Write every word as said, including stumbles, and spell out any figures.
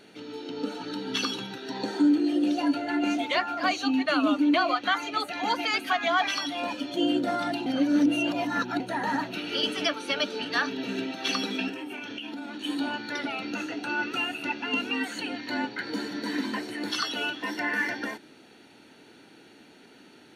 海賊団は皆私の統制下にある。いつでも攻めてみな。